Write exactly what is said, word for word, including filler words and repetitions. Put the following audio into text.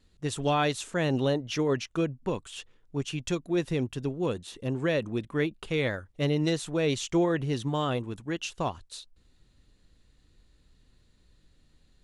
This wise friend lent George good books, which he took with him to the woods and read with great care, and in this way stored his mind with rich thoughts.